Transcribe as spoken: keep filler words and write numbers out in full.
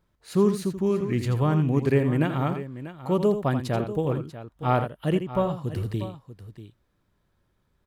ᱥᱩᱨᱥᱩᱯᱩᱨ ᱨᱤᱡᱷᱟᱹᱣᱟᱱ ᱢᱩᱫᱽᱨᱮ ᱢᱮᱱᱟᱜᱼᱟ ᱠᱚᱫᱚᱯᱯᱟᱧᱪᱟᱞ ᱯᱳᱞ ᱟᱨ ᱟᱨᱤᱯᱯᱟ ᱦᱩᱫᱦᱩᱫᱤ ᱾